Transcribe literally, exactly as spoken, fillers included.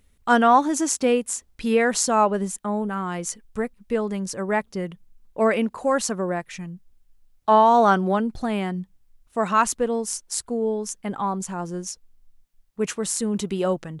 On all his estates, Pierre saw with his own eyes brick buildings erected or in course of erection, all on one plan, for hospitals, schools, and almshouses, which were soon to be opened.